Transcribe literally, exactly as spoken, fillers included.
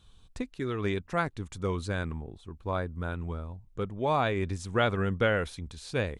"Particularly attractive to those animals," replied Manuel, "but why, it is rather embarrassing to say."